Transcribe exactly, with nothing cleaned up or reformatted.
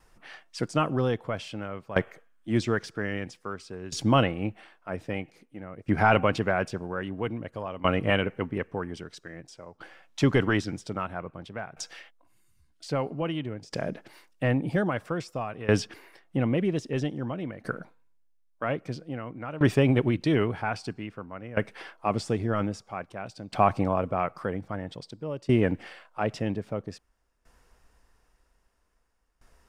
So it's not really a question of like user experience versus money. I think, you know, if you had a bunch of ads everywhere, you wouldn't make a lot of money and it would be a poor user experience. So two good reasons to not have a bunch of ads. So what do you do instead? And here my first thought is, you know, maybe this isn't your moneymaker, right? Because, you know, not everything that we do has to be for money. Like obviously here on this podcast, I'm talking a lot about creating financial stability, and I tend to focus